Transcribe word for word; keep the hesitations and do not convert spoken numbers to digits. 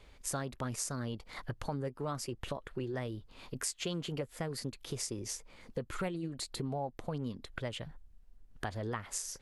Side by side, upon the grassy plot we lay, exchanging a thousand kisses, the prelude to more poignant pleasure. But alas,